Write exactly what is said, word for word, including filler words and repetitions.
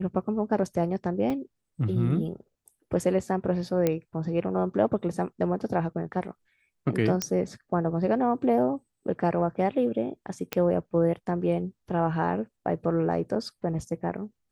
mi papá compró un carro este año también Ujú. y pues él está en proceso de conseguir un nuevo empleo porque él está- de momento trabaja con el carro. Ok, Entonces, cuando consiga un nuevo empleo, el carro va a quedar libre, así que voy a poder también trabajar ahí por los laditos con este carro.